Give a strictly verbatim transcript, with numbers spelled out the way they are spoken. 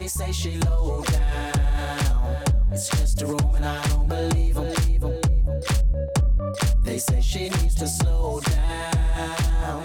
They say she low down. It's just a room and I don't believe them. They say she needs to slow down.